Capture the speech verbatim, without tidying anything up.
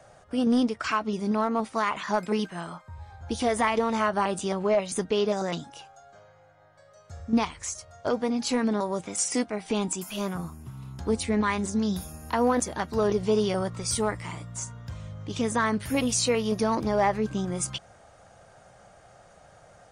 We need to copy the normal FlatHub repo, because I don't have idea where's the beta link. Next, open a terminal with this super fancy panel, which reminds me, I want to upload a video with the shortcuts, because I'm pretty sure you don't know everything this